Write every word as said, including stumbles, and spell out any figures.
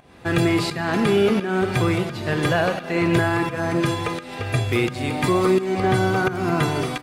निशानी ना कोई छल्ला ते ना गानी पेजी कोई ना